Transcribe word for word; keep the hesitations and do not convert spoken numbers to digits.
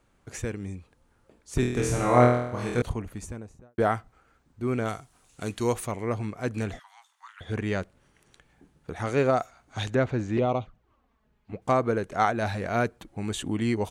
أكثر من ست سنوات وهي تدخل في السنة السابعة دون أن توفر لهم أدنى الحقوق والحريات. في الحقيقة أهداف الزيارة مقابلة أعلى هيئات ومسؤولي